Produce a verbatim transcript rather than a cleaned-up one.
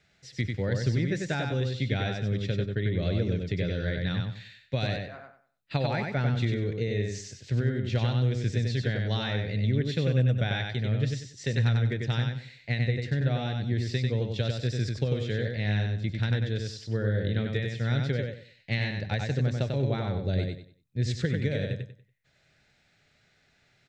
before, so we've established you guys know each other pretty well. You live together right now. But how I found you is through John Lewis's Instagram Live, and you were chilling in the back, you know, just sitting having a good time. And they turned on your single Justice is Closure, and you kind of just were, you know, dancing around to it. And I said to myself, oh wow, like this is pretty good.